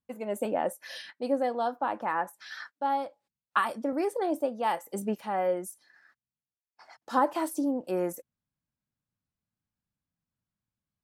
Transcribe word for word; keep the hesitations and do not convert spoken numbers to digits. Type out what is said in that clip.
is going to say yes because I love podcasts. But I, the reason I say yes is because podcasting is